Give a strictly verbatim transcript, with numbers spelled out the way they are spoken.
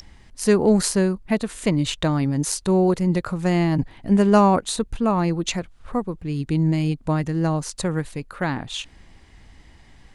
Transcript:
Zoo also had a finished diamond stored in the cavern and a large supply which had probably been made by the last terrific crash.